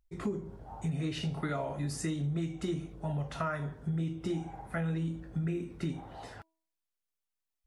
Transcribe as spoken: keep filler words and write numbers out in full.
put in Haitian Creole, you say mettez one more time, mettez, finally mettez.